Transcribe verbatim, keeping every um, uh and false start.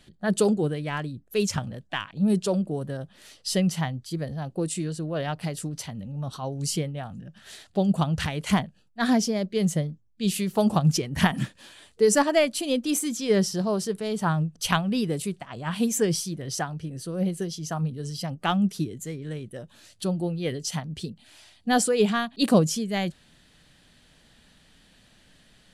那中国的压力非常的大，因为中国的生产基本上过去就是为了要开出产能，那么毫无限量的疯狂排碳，那它现在变成必须疯狂减碳。对，所以他在去年第四季的时候是非常强力的去打压黑色系的商品，所谓黑色系商品就是像钢铁这一类的重工业的产品。那所以他一口气在